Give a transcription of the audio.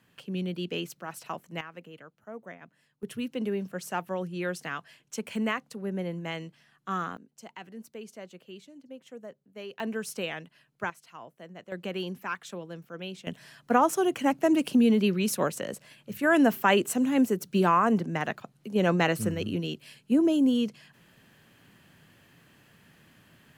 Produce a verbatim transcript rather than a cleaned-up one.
community-based breast health navigator program, which we've been doing for several years now, to connect women and men um, to evidence-based education to make sure that they understand breast health and that they're getting factual information, but also to connect them to community resources. If you're in the fight, sometimes it's beyond medical, you know, medicine mm-hmm. that you need. You may need